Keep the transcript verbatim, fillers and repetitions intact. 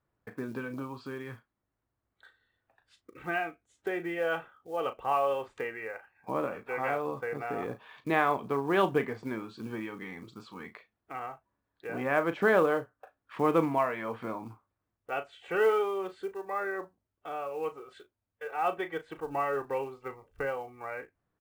build it on Google Stadia. Man, Stadia, what a pile of Stadia. What a pile of Stadia. Now, the real biggest news in video games this week. Uh-huh. Yeah. We have a trailer for the Mario film. That's true. Super Mario, uh, what was it? I don't think it's Super Mario Bros. The film, right?